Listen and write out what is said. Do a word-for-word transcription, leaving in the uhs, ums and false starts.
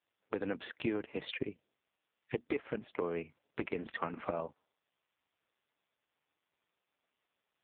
with an obscured history, a different story begins to unfurl.